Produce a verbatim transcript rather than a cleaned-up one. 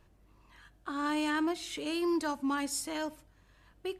I am ashamed of myself